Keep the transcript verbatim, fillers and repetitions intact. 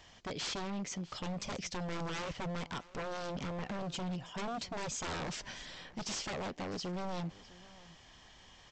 that sharing some context on my life and my upbringing and my own journey home to myself, I just felt like that was a really